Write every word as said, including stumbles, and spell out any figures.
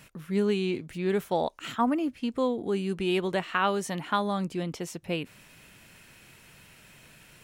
really beautiful. How many people will you be able to house, and how long do you anticipate?